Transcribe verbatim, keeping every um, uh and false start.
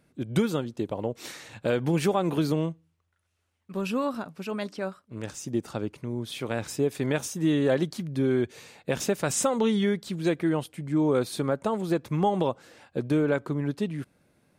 deux invités. Pardon. Euh, bonjour Anne Gruson. Bonjour, bonjour Melchior. Merci d'être avec nous sur R C F et merci des, à l'équipe de R C F à Saint-Brieuc qui vous accueille en studio ce matin. Vous êtes membre de la communauté du